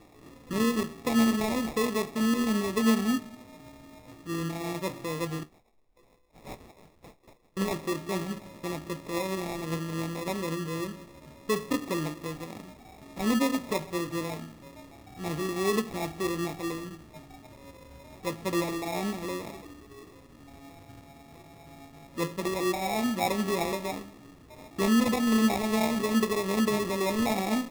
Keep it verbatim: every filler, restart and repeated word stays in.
நீ இத்தனை நேரம் செய்த புண்ணியம் எதுவும் வீணாக போவதில்லை. இந்த புத்தன் எனக்கு தேவையானதை என்னிடமிருந்து பெற்றுக்கொள்ளப் போகிறான், அனுபவிக்கப் போகிறான். மகிழ்வோடு காத்திரும் மகளே, எப்படியெல்லாம் அழுவாய், எப்படியெல்லாம் வரைஞ்சி அழுவாய். என்னிடம் நீ மனதால் வேண்டுகிற வேண்டுதல்கள் எல்லாம்